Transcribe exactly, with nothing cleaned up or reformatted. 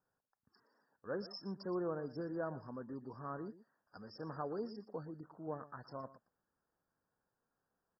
Rais mteule wa Nigeria Muhammadu Buhari amesema hawezi kuahidi kuwa atawapa